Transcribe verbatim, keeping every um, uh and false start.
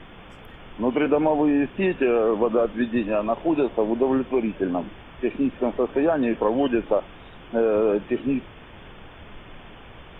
Внутридомовые сети водоотведения находятся в удовлетворительном техническом состоянии, проводятся э, технические